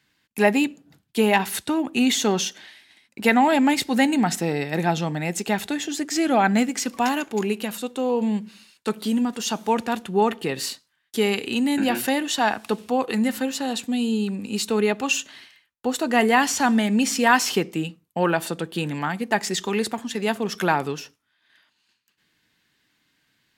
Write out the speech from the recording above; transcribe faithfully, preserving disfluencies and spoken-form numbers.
Δηλαδή και αυτό ίσως, και εννοώ εμείς που δεν είμαστε εργαζόμενοι, έτσι, και αυτό ίσως δεν ξέρω, ανέδειξε πάρα πολύ και αυτό το, το κίνημα του support art workers. Και είναι ενδιαφέρουσα, mm-hmm. το, ενδιαφέρουσα ας πούμε, η, η ιστορία, πώς, πώς το αγκαλιάσαμε εμείς οι άσχετοι όλο αυτό το κίνημα. Κοιτάξτε, δυσκολίες υπάρχουν σε διάφορους κλάδους.